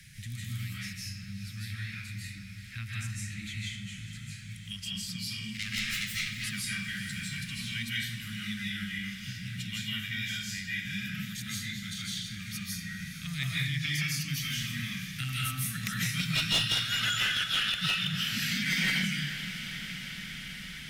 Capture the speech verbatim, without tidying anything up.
It was right. I was very happy to have this dedication. Awesome. So, so so sad very much. I still so nice for doing the interview. Just like he has a day that works with you, but just to do something. Oh, I did. You have something special going on. Um, of course.